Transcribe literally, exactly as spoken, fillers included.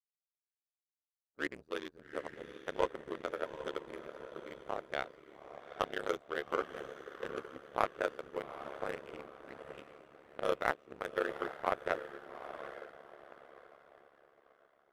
Greetings, ladies and gentlemen, and welcome to another episode of the Movie Podcast. I'm your host, Ray Bergman, and this week's podcast I'm going to be playing a repeat of actually my very first podcast.